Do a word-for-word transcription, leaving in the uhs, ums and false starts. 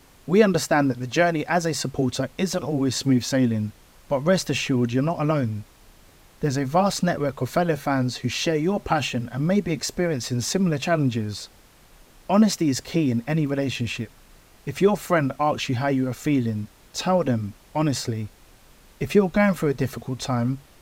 We understand that the journey as a supporter isn't always smooth sailing, but rest assured you're not alone. There's a vast network of fellow fans who share your passion and may be experiencing similar challenges. Honesty is key in any relationship. If your friend asks you how you are feeling, tell them honestly. If you're going through a difficult time,